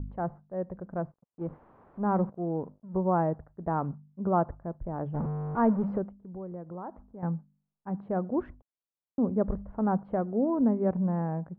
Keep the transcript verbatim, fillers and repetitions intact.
часто это как раз-таки на руку бывает, когда гладкая пряжа. Ади все-таки более гладкие, а чиагушки, ну, я просто фанат чиагу, наверное,